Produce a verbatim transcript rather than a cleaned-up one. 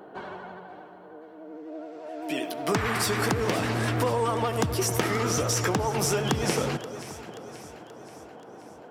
Підбиті крила, поламані кістки, за склом заліза.